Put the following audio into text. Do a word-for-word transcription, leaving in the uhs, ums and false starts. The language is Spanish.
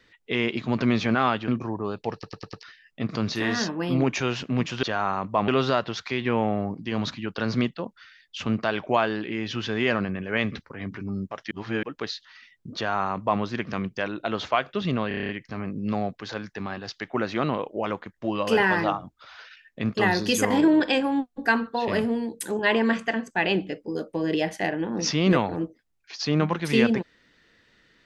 Eh, y como te mencionaba, yo en el rubro deporte, Ah, entonces bueno. muchos, muchos ya vamos, de los datos que yo, digamos que yo transmito son tal cual eh, sucedieron en el evento. Por ejemplo, en un partido de fútbol, pues ya vamos directamente al- a los factos y no directamente, no pues al tema de la especulación o, o a lo que pudo haber Claro, pasado. claro. Entonces Quizás es yo, un, es un sí, campo, es un, un área más transparente, pudo- podría ser, ¿no? sí, De no, pronto. sí, no, porque Sí, fíjate, no.